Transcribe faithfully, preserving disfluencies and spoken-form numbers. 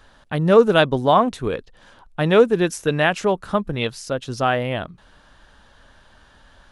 I know that I belong to it. I know that it's the natural company of such as I am.